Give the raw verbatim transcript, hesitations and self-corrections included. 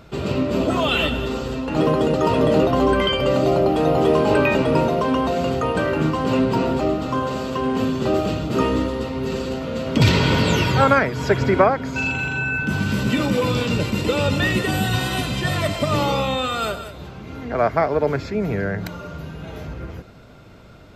Oh, nice. sixty bucks. You won the mega jackpot! Got a hot little machine here.